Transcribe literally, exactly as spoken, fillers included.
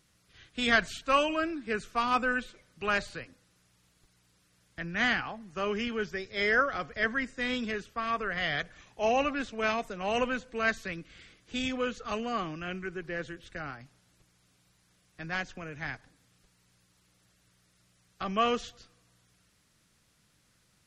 He had stolen his father's blessing. And now, though he was the heir of everything his father had, all of his wealth and all of his blessing, he was alone under the desert sky. And that's when it happened. A most